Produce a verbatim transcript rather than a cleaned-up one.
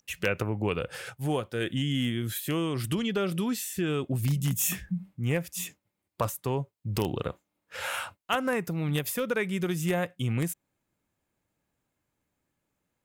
две тысячи пятого года. Вот, и все, жду не дождусь увидеть нефть по сто долларов. А на этом у меня все, дорогие друзья, и мы...